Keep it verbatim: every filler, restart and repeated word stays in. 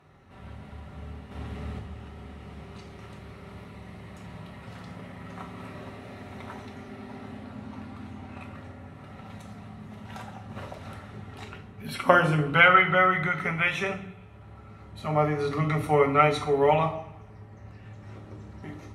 This car is in very, very good condition. Somebody that's looking for a nice Corolla.